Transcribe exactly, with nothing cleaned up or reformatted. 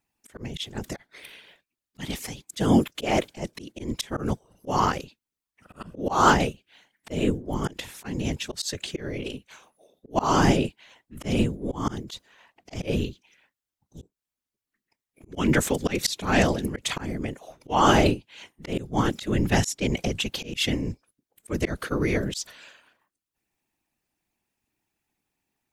information out there. But if they don't get at the internal why, why they want financial security, why they want a wonderful lifestyle in retirement, why they want to invest in education for their careers,